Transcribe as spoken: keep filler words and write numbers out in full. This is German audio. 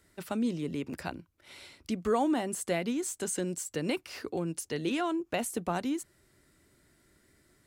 der Familie leben kann. Die Bromance Daddies, das sind der Nick und der Leon, beste Buddies.